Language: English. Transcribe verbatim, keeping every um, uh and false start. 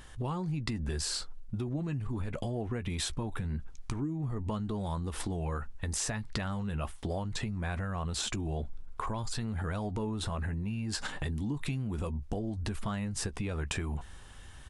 While he did this, the woman who had already spoken threw her bundle on the floor and sat down in a flaunting manner on a stool, crossing her elbows on her knees and looking with a bold defiance at the other two.